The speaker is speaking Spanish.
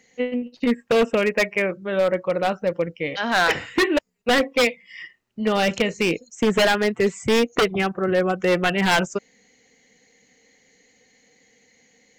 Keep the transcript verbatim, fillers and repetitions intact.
chistoso ahorita que me lo recordaste porque Ajá. la verdad es que no, es que sí, sinceramente sí tenía problemas de manejar su